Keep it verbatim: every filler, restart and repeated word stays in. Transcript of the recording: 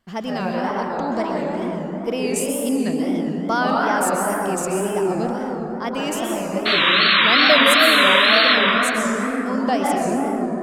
ಹದಿನಾರು ಅಕ್ಟೋಬರಿನಲ್ಲಿ grace ಇನ್ನನ್ bar ವ್ಯಾಸಂಗಕ್ಕೆ ಸೇರಿದ ಅವರು ಅದೇ ಸಮಯದಲ್ಲಿ ಲಂಡನ್ ಸ್ಕೂಲ್ ಆಫ್ ಎಕನಾಮಿಕ್ಸ್‌ನಲ್ಲಿ ನೋಂದಾಯಿಸಿದರು.